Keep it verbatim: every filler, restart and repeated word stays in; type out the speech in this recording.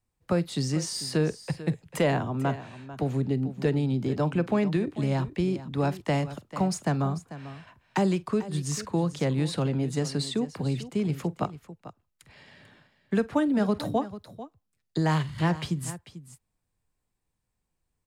pas utiliser pas ce, ce terme, terme pour vous don- pour donner une idée. Donc, le point deux, les R P doivent être constamment à l'écoute du discours qui a lieu sur les médias sociaux pour éviter les faux pas. Le point numéro trois, la rapidité.